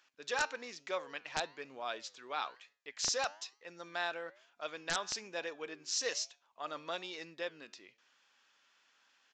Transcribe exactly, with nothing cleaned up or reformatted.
The Japanese government had been wise throughout, except in the matter of announcing that it would insist on a money indemnity.